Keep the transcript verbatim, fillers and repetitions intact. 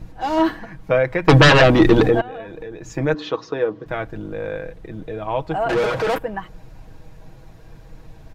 فكاتب بقى يعني ال- ال- ال- السمات الشخصيه بتاعه ال- ال- العاطف و- دكتوراه في النحو.